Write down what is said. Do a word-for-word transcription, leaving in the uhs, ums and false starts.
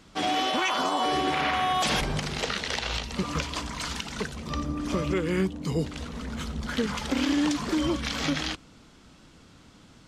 Freddo. Freddo.